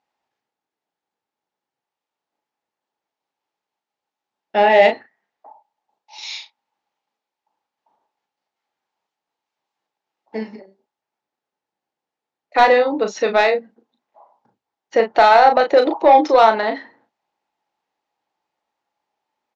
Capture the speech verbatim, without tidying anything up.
Ah, é? Uhum. Caramba, você vai. Você tá batendo ponto lá, né?